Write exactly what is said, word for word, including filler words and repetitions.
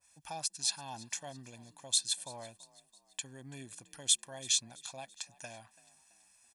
He passed his hand trembling across his forehead to remove the perspiration that collected there.